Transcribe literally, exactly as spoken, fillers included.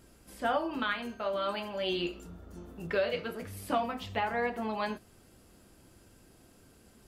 so mind-blowingly good. It was like so much better than the ones